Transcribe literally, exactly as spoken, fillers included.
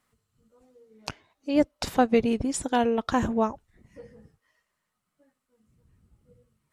Yeṭṭef abrid-is ɣer lqahwa.